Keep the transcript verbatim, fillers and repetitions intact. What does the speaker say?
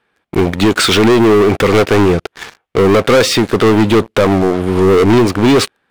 где, к сожалению, интернета нет. На трассе, которая ведет там в Минск-Брест,